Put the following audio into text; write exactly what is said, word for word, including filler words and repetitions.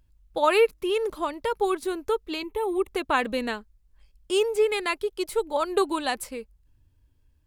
পরের তিন ঘন্টা পর্যন্ত প্লেনটা উড়তে পারবে না। ইঞ্জিনে নাকি কিছু গণ্ডগোল আছে।